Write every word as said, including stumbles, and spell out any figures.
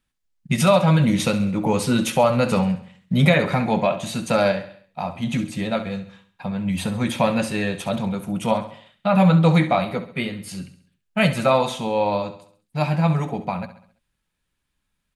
你知道他们女生如果是穿那种，你应该有看过吧？就是在啊啤酒节那边，他们女生会穿那些传统的服装，那他们都会绑一个辫子。那你知道说，那他们如果绑那